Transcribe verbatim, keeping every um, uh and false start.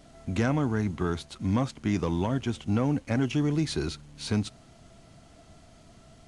Gamma-ray bursts must be the largest known energy releases since